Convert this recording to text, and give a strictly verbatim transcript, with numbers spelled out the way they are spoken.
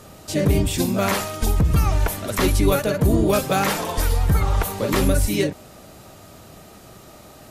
Cheni mshumba masnichi watakuwa ba kwa nyuma siye